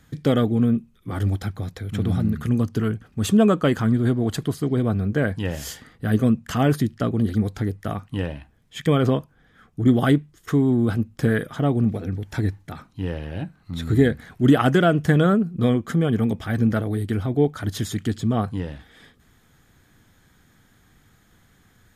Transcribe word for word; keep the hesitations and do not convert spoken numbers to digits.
있다라고는 말을 못할 것 같아요. 저도 음. 한 그런 것들을 뭐 십 년 가까이 강의도 해보고 책도 쓰고 해봤는데 예. 야 이건 다 할 수 있다고는 얘기 못하겠다. 예. 쉽게 말해서 우리 와이프한테 하라고는 말 못하겠다. 예. 음. 그게 우리 아들한테는 너 크면 이런 거 봐야 된다라고 얘기를 하고 가르칠 수 있겠지만 예.